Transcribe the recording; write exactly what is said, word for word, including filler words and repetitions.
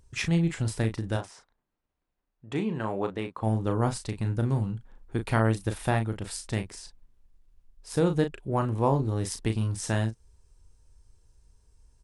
which may be translated thus: Do you know what they call the rustic in the moon, who carries the faggot of sticks? So that one vulgarly speaking says,